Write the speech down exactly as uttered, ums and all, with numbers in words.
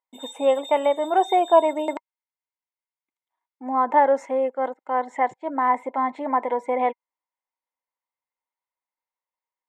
ଖୁସି ହେଇଗଲେ ଚାଲେ ଏବେ ମୁଁ ରୋଷେଇ କରିବି। ମୁଁ ଅଧା ରୋଷେଇ କରି ସାରିଛି। ମା ଆସି ପହଞ୍ଚିକି ମୋତେ ରୋଷେଇରେ ହେଲ୍ପ